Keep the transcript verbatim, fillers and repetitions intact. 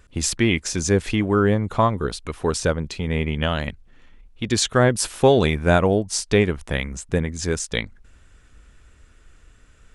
He speaks as if he were in Congress before seventeen eighty-nine. He describes fully that old state of things then existing.